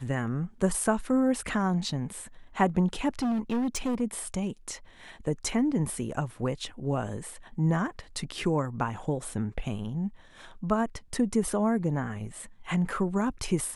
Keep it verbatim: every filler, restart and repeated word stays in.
them, the sufferer's conscience had been kept in an irritated state, the tendency of which was not to cure by wholesome pain, but to disorganize and corrupt his